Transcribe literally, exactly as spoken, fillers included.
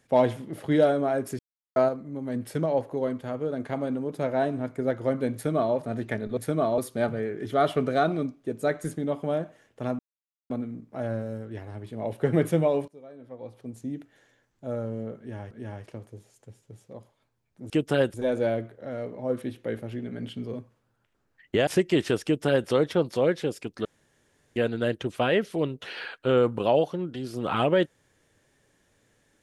Boah, ich früher immer, als ich da immer mein Zimmer aufgeräumt habe, dann kam meine Mutter rein und hat gesagt, räum dein Zimmer auf. Dann hatte ich keine Lust, Zimmer aus mehr, weil ich war schon dran und jetzt sagt sie es mir nochmal. Dann hat man, äh, ja, dann habe ich immer aufgehört, mein Zimmer aufzuräumen, einfach aus Prinzip. Äh, ja, ja, ich glaube, das, das, das ist auch Gibt halt, sehr, sehr äh, häufig bei verschiedenen Menschen so. ja, zickig. Es gibt halt solche und solche. Es gibt Leute, die gerne nine to five und äh, brauchen diesen Arbeit